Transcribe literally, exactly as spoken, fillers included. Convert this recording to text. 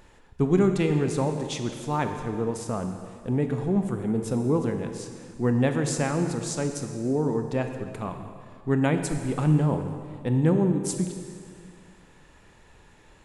The widow dame resolved that she would fly with her little son, and make a home for him in some wilderness, where never sounds or sights of war or death would come, where nights would be unknown, and no one would speak